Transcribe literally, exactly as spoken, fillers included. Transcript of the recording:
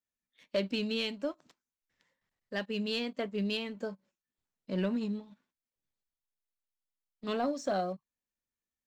El pimiento, la pimienta, el pimiento, es lo mismo. ¿No lo has usado?